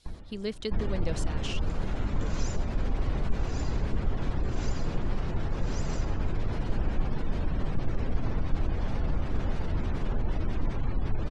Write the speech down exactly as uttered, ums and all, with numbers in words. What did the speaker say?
He lifted the window sash.